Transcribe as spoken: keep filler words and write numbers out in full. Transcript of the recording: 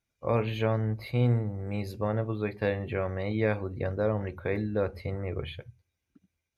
آرژانتین میزبان بزرگترین جامعهی یهودیان در امریکای لاتین میباشد.